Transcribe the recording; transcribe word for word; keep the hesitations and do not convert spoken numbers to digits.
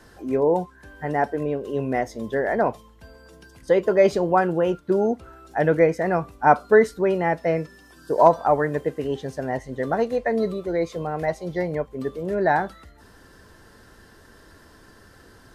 yung hanapin mo yung, yung messenger. Ano? So, ito guys, yung one way to, ano guys, ano, uh, first way natin to off our notifications sa messenger. Makikita nyo dito guys yung mga messenger nyo, pindutin nyo lang.